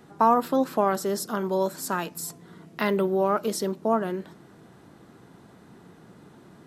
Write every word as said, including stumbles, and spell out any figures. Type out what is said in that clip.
powerful forces on both sides, and the war is important.